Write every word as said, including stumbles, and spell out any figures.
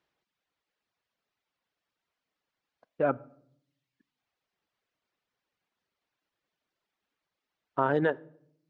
Ya aynen.